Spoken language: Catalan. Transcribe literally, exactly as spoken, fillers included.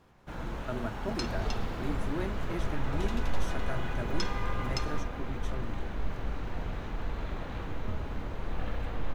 En l'actualitat, l'influent és de mil setanta-vuit metres cúbics al dia.